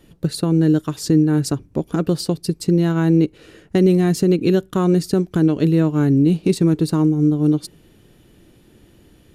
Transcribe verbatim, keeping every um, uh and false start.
qissornaleqarsinnaasarpoq apersortitsiniaraanni aningaasanik ileqqaarnissam qanor ilioraanni isumatusaarnarneruners